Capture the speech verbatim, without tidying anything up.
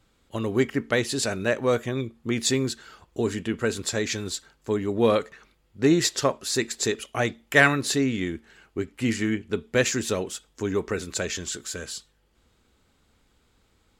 on a weekly basis and networking meetings, or if you do presentations for your work, these top six tips, I guarantee you, will give you the best results for your presentation success.